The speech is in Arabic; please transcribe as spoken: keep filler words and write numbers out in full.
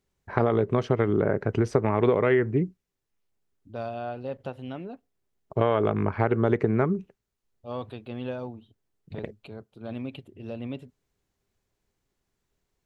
الحلقة ال اتناشر اللي كانت لسه معروضة قريب دي. ده اللي هي بتاعت النملة. اه، لما حارب ملك النمل. اه، كانت جميلة قوي. كانت كانت الانيميتد الانيميتد